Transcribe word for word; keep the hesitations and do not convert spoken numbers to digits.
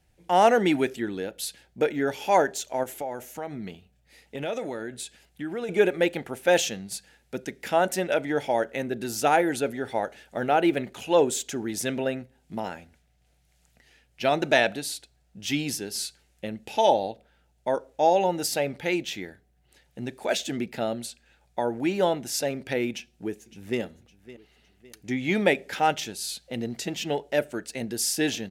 honor me with your lips, but your hearts are far from me. In other words, you're really good at making professions, but the content of your heart and the desires of your heart are not even close to resembling mine. John the Baptist, Jesus, and Paul are all on the same page here. And the question becomes, are we on the same page with them? Do you make conscious and intentional efforts and decisions